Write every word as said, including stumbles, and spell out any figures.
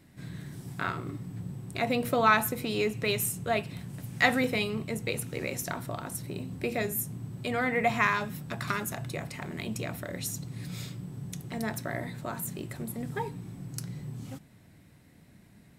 Um, I think philosophy is based, like, everything is basically based off philosophy, because in order to have a concept, you have to have an idea first. And that's where philosophy comes into play.